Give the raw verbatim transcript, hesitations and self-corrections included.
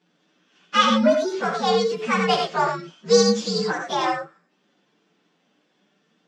I am waiting for Kerry to come back from V T Hotel.